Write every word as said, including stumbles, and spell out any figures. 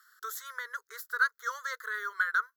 ਤੁਸੀਂ ਮੈਨੂੰ ਇਸ ਤਰ੍ਹਾਂ ਕਿਉਂ ਵੇਖ ਰਹੇ ਹੋ ਮੈਡਮ?